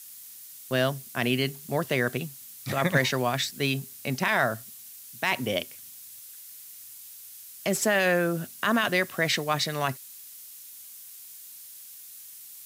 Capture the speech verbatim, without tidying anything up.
Well, I needed more therapy, so I pressure washed the entire back deck. And so I'm out there pressure washing like